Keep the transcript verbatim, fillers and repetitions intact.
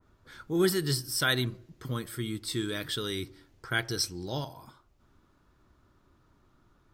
What was the deciding point for you to actually practice law?